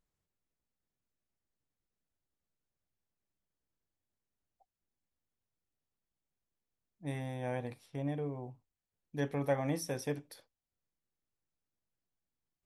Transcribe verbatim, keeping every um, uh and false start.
Eh, a ver, el género del protagonista, ¿cierto?